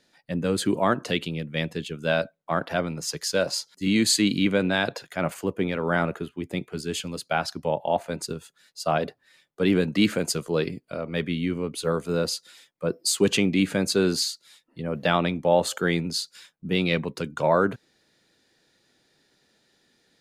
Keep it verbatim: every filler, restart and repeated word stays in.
And those who aren't taking advantage of that aren't having the success. Do you see even that kind of flipping it around? Because we think positionless basketball, offensive side, but even defensively, uh, maybe you've observed this, but switching defenses, you know, downing ball screens, being able to guard.